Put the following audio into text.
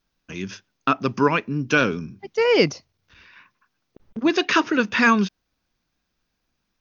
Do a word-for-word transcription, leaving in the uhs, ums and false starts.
at the Brighton Dome. I did. With a couple of pounds